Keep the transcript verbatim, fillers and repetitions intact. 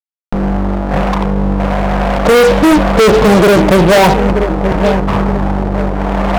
Песня группы «Я».